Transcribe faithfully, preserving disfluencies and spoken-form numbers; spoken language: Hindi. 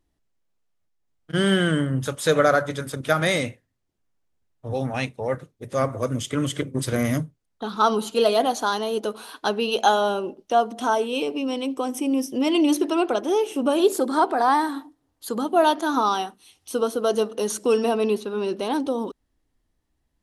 हम्म सबसे बड़ा राज्य जनसंख्या में। ओह माय गॉड, ये तो आप बहुत मुश्किल मुश्किल पूछ रहे हैं। हाँ मुश्किल है यार, आसान है ये तो। अभी अ, कब था ये, अभी मैंने कौन सी न्यूज, मैंने न्यूज़पेपर में पढ़ा था सुबह ही, सुबह पढ़ा है। सुबह पढ़ा था हाँ। सुबह सुबह जब स्कूल में हमें न्यूज़पेपर मिलते हैं ना, तो